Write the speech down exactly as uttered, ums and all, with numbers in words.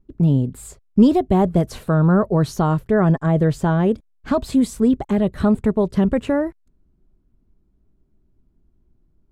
needs. Need a bed that's firmer or softer on either side? Helps you sleep at a comfortable temperature?